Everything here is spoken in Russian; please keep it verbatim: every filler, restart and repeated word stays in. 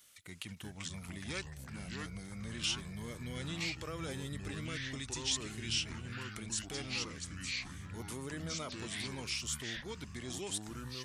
каким-то образом влиять на, на, на решение, но, но они не управляют, они не принимают политических решений. Принципиальная разница. Вот во времена после девяносто шестого года Березовский